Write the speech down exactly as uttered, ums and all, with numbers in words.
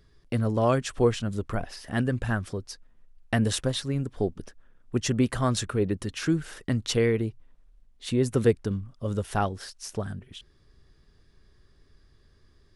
in a large portion of the press and in pamphlets, and especially in the pulpit, which should be consecrated to truth and charity, she is the victim of the foulest slanders.